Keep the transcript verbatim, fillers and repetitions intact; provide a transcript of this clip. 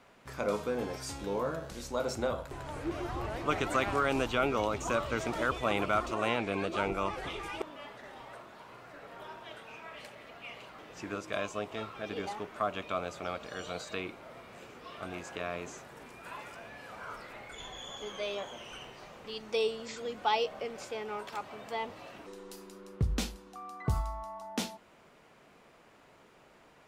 cut open and explore, just let us know. Look, it's like we're in the jungle, except there's an airplane about to land in the jungle. See those guys, Lincoln? I had to do a school project on this when I went to Arizona State, on these guys. Did they, did they usually bite and stand on top of them?